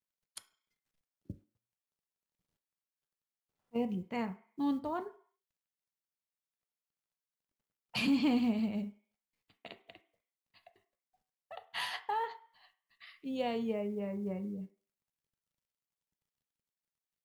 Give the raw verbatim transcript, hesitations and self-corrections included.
Fairy Tail, nonton? Iya iya iya iya iya.